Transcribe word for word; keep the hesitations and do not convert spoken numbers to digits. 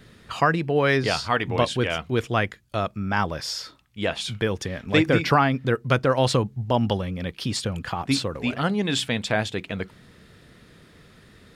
Hardy Boys. Yeah, Hardy Boys. But with, yeah. with like uh, malice. Yes, built in. Like they, they're the, trying, they're, but they're also bumbling in a Keystone Cops the, sort of the way. The Onion is fantastic, and the